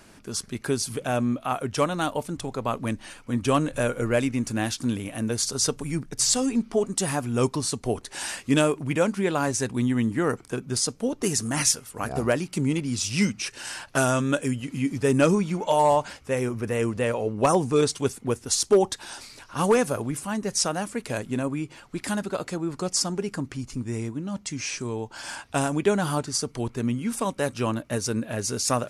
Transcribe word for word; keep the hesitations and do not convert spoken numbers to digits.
this because um, uh, John and I often talk about when when John uh, rallied internationally, and this uh, support. You, it's so important to have local support. You know, we don't realize that when you're in Europe, the, the support there is massive, right? Yeah. The rally community is huge. Um, you, you, they know who you are. They they they are well versed with with the sport. However, we find that South Africa, you know, we, we kind of go, okay, we've got somebody competing there. We're not too sure. Uh, we don't know how to support them. And you felt that, John, as an as a South